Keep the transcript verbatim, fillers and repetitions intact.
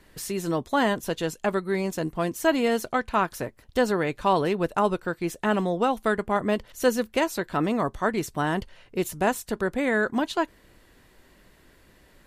Seasonal plants such as evergreens and poinsettias are toxic. Desiree Cawley with Albuquerque's Animal Welfare Department says if guests are coming or parties planned, it's best to prepare much like